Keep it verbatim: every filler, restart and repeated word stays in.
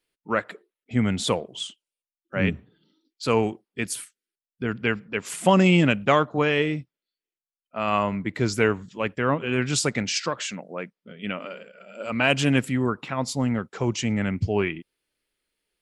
wreck human souls, right? Mm. So it's they're they're they're funny in a dark way, um, because they're like they're they're just like instructional. Like, you know, imagine if you were counseling or coaching an employee.